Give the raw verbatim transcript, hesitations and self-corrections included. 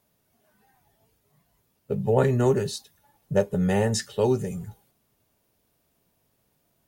The boy noticed that the man's clothing